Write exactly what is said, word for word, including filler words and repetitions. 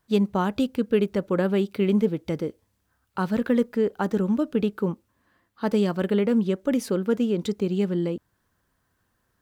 என் பாட்டிக்கு பிடித்த புடவை கிழிந்துவிட்டது. அவர்களுக்கு அது ரொம்ப பிடிக்கும். அதை அவர்களிடம் எப்படி சொல்வது என்று தெரியவில்லை.